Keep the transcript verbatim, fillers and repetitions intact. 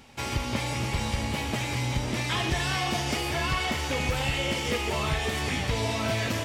I know it's not the way it was before.